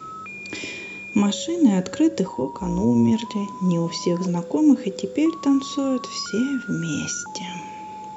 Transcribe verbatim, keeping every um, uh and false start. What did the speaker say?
Машины открытых окон умерли, не у всех знакомых, и теперь танцуют все вместе.